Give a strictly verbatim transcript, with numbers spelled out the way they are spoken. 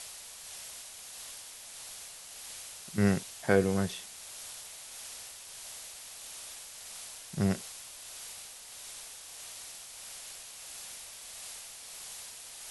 امم حلو ماشي. امم